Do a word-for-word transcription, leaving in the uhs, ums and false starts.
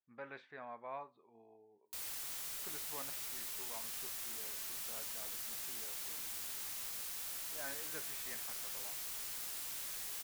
نبلّش فيها مع بعض وكل أسبوع نحكي شو عم نشوف فيها، شو الشغلات اللي عجبتنا فيها، شو ال يعني إذا في شي ينحكى طبعًا.